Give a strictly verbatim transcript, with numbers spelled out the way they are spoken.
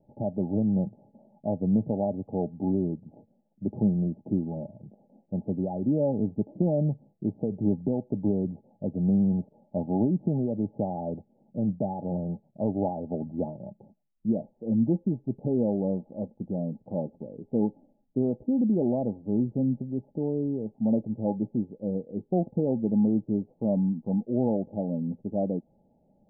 have the remnants of a mythological bridge between these two lands. And so the idea is that Finn is said to have built the bridge as a means of reaching the other side and battling a rival giant. Yes, and this is the tale of, of the Giant's Causeway. So there appear to be a lot of versions of this story. From what I can tell, this is a, a folk tale that emerges from, from oral tellings without a